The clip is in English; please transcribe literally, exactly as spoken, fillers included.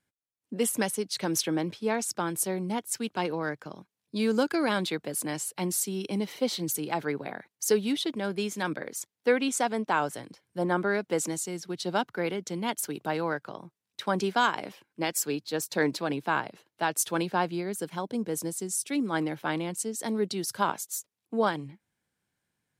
This message comes from N P R sponsor NetSuite by Oracle. You look around your business and see inefficiency everywhere, so you should know these numbers. thirty-seven thousand, the number of businesses which have upgraded to NetSuite by Oracle. twenty-five, NetSuite just turned twenty-five. That's twenty-five years of helping businesses streamline their finances and reduce costs. One.